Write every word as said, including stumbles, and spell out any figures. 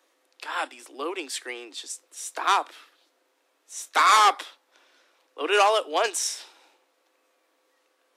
God, these loading screens, just stop. Stop. Load it all at once.